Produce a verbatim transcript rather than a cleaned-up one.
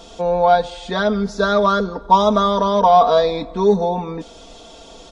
والشمس والقمر رأيتهم